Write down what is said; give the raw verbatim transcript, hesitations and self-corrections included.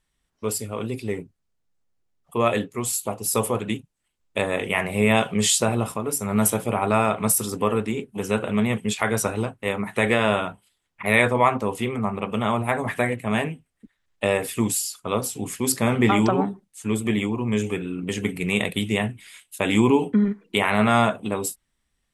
بصي هقول لك ليه. هو البروسس بتاعت السفر دي آه يعني هي مش سهله خالص ان انا اسافر على ماسترز بره، دي بالذات المانيا مش حاجه سهله. هي محتاجه محتاجه طبعا توفيق من عند ربنا اول حاجه، محتاجه كمان آه فلوس خلاص، وفلوس كمان اه باليورو، طبعا. فلوس باليورو مش بال مش بالجنيه اكيد يعني. فاليورو، مم. يعني انا لو